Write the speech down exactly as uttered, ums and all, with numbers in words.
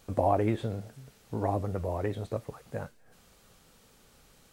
bodies and robbing the bodies and stuff like that.